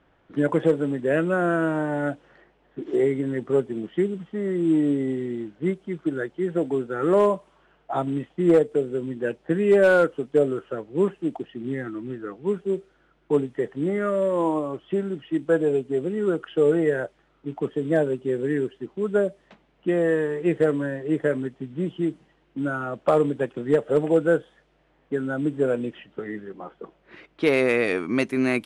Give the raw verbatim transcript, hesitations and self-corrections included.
το χίλια εννιακόσια εβδομήντα ένα έγινε η πρώτη μου σύλληψη, δίκη, φυλακή στον Κορδαλό, αμνηστία το εβδομήντα τρία, στο τέλος Αυγούστου, είκοσι μία νομίζω Αυγούστου, Πολυτεχνείο, σύλληψη πέντε Δεκεμβρίου, εξορία είκοσι εννέα Δεκεμβρίου στη Χούντα και είχαμε, είχαμε την τύχη να πάρουμε τα κλειδιά φεύγοντας και να μην τερανίξει το ίδρυμα αυτό. Και με την